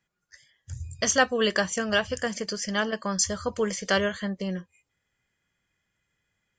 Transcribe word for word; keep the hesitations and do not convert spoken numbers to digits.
Es la publicación gráfica institucional del Consejo Publicitario Argentino.